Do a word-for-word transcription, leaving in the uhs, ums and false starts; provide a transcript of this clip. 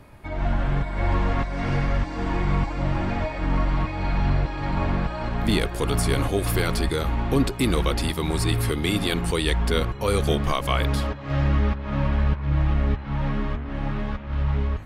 Wir produzieren hochwertige und innovative Musik für Medienprojekte europaweit.